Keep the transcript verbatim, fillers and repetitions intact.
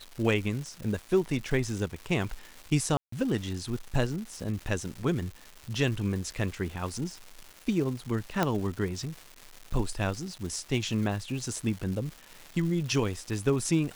wagons, and the filthy traces of a camp, he saw villages with peasants and peasant women, gentlemen's country houses, fields where cattle were grazing, post houses with station masters asleep in them. He rejoiced as though seeing